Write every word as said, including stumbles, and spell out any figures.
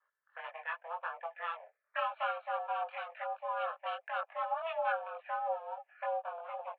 สวัสดีครับผู้ฟังทุกท่านประชาชนเราทางทั้งที่อยากไปกับพร้อมยังหวังในช่วงนี้ซึ่งเป็นวันหยุด